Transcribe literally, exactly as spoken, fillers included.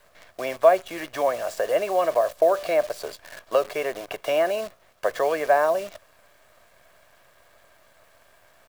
We invite you to join us at any one of our four campuses located in Kittanning, Petrolia Valley,